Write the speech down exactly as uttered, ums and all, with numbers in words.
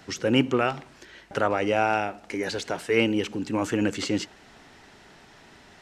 sostenible, treballar, que ja s'està fent i es continua fent en eficiència.